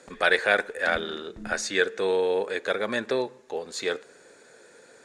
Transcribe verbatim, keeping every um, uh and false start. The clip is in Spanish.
emparejar al, a cierto eh, cargamento con cierto